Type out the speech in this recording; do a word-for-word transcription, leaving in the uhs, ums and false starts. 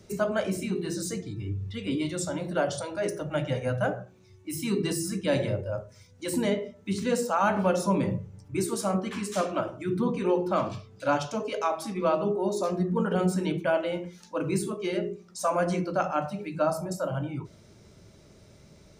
स्थापना इसी उद्देश्य से की गई। ठीक है, ये जो संयुक्त राष्ट्र संघ का स्थापना किया गया था इसी उद्देश्य से किया गया था, जिसने पिछले साठ वर्षों में विश्व शांति की स्थापना, युद्धों की रोकथाम, राष्ट्रों के आपसी विवादों को शांतिपूर्ण ढंग से निपटाने और विश्व के सामाजिक तथा आर्थिक विकास में सराहनीय योगदान